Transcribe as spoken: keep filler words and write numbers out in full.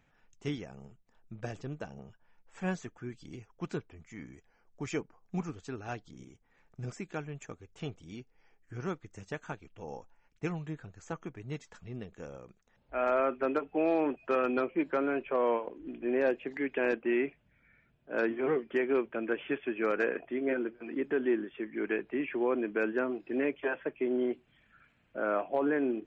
대양 발점당 프랑스 국기 구접든주 구십 무주도 질라기 능시 관련 초기 텐디 유럽이 대작하기도 대롱리 관계 사고 베네디 당리는 그 아 단답고 능시 관련 초 디네야 집주자디 유럽 계급 단다 시스조래 딩엘 이탈리 시스조래 디슈원 벨gium 디네 캐사키니 홀랜드